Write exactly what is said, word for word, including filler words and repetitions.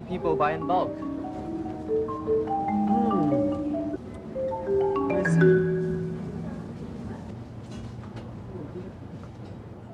People buy in bulk. Hmm. I see.